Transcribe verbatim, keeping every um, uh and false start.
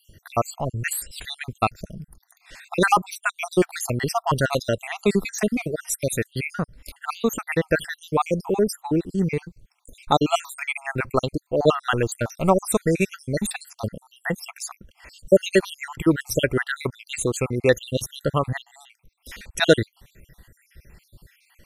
on this streaming platform. अगर आप इस तक कोई संदेशा पहुंचाना चाहते हैं तो you can send me voice message please ना आपको सबसे पहले व्हाट्सएप वॉइस और email I love reading and replying to all our listeners and also making mentions on it. Thank you so much. For YouTube, Insta, Twitter, social media channels, हम हैं चलो